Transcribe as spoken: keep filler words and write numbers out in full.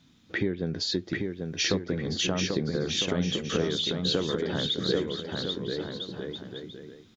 appeared in the city, appeared in the shopping and chanting their strange prayers several times a day.